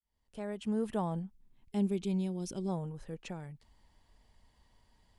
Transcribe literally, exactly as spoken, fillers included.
Carriage moved on, and Virginia was alone with her chart.